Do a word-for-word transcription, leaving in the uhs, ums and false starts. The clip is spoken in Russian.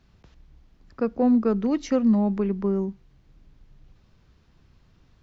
в каком году чернобыль был